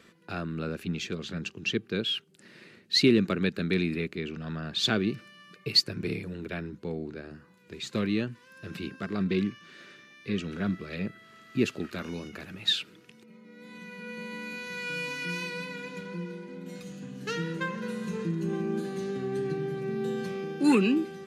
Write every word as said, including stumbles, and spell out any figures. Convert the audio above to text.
amb la definició dels grans conceptes. Si ell em permet, també li diré que és un home savi, és també un gran pou de, de història. En fi, parlar amb ell és un gran plaer i escoltar-lo encara més. Un